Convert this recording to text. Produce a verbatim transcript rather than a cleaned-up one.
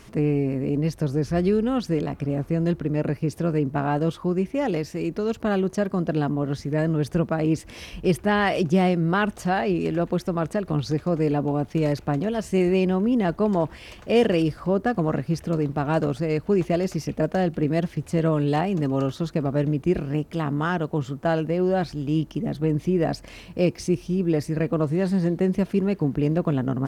De, en estos desayunos de la creación del primer registro de impagados judiciales, y todos para luchar contra la morosidad en nuestro país. Está ya en marcha y lo ha puesto en marcha el Consejo de la Abogacía Española. Se denomina como R I J, como registro de impagados eh, judiciales, y se trata del primer fichero online de morosos que va a permitir reclamar o consultar deudas líquidas, vencidas, exigibles y reconocidas en sentencia firme, cumpliendo con la norma